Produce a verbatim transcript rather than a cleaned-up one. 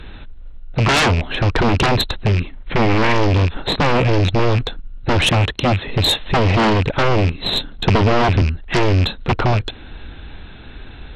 A girl shall come against thee from the land of Snowy and Night. Thou shalt give his fair-haired eyes to the raven and the kite.